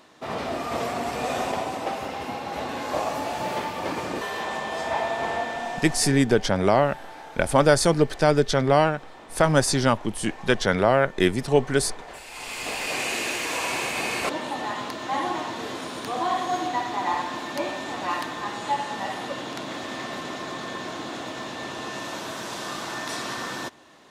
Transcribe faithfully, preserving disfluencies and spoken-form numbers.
Dixie de Chandler, la Fondation de l'hôpital de Chandler, Pharmacie Jean Coutu de Chandler et Vitroplus.